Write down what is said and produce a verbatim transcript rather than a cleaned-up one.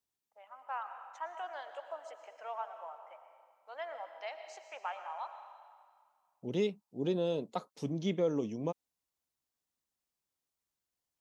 네, 항상 찬조는 조금씩 이렇게 들어가는 것 같아. 너네는 어때? 식비 많이 나와? 우리? 우리는 딱 분기별로 육만